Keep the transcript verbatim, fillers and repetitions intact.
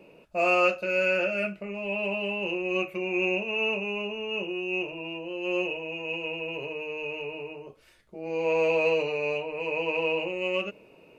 a templo tuo, quod